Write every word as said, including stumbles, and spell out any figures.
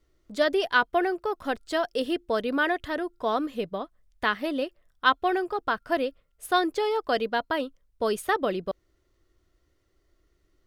ଯଦି ଆପଣଙ୍କ ଖର୍ଚ୍ଚ ଏହି ପରିମାଣଠାରୁ କମ୍ ହେବ, ତାହେଲେ ଆପଣଙ୍କ ପାଖରେ ସଞ୍ଚୟ କରିବା ପାଇଁ ପଇସା ବଳିବ ।